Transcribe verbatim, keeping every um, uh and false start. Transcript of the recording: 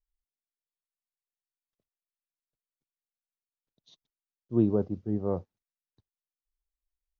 Dw i wedi brifo.